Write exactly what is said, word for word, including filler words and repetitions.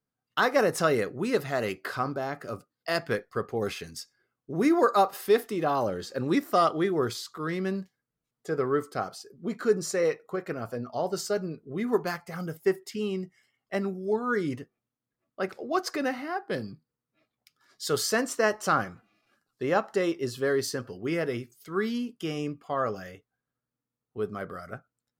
I got to tell you, we have had a comeback of epic proportions. We were up fifty dollars and we thought we were screaming to the rooftops. We couldn't say it quick enough. And all of a sudden we were back down to fifteen and worried, like, what's going to happen? So since that time, the update is very simple. We had a three game parlay with my brother,